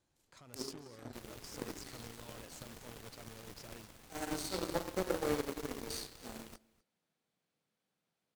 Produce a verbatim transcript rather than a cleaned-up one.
connoisseur of sorts coming on at some point, which I'm really excited. And so the better way of doing this